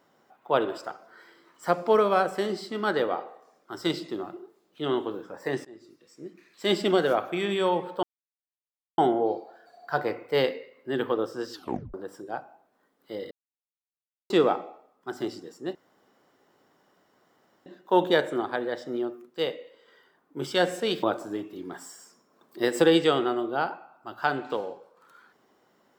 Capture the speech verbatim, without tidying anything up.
こうありました。札幌は先週までは、先週というのは昨日のことですから、先々週ですね。先週までは冬用布団をかけて寝るほど涼しかったのですが、えー、今週は、まあ、先週ですね。高気圧の張り出しによって蒸し暑い日が続いています。えー、それ以上なのが、まあ、関東、